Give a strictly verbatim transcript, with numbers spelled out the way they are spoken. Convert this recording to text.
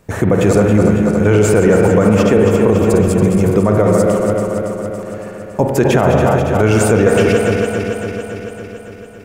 Chyba cię zabiłem. Reżyseria Kuba Niścierow, producent Zbigniew Domagalski. Obce ciało. Reżyseria Krzysztof